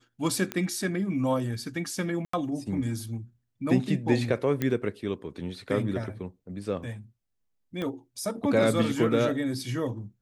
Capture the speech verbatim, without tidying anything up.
você tem que ser meio nóia, você tem que ser meio maluco Sim. mesmo. Não Tem que tem dedicar como. tua vida pra aquilo, pô. Tem gente que dedicar a Tem, vida pra cara. aquilo. É bizarro. Tem. Meu, sabe O cara quantas horas de jogo eu abdica joguei da. nesse jogo?